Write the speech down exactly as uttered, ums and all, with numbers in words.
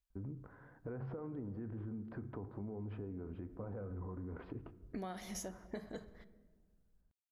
Ressam deyince bizim Türk toplumu onu şey görecek, bayağı bir hor görecek. Maalesef.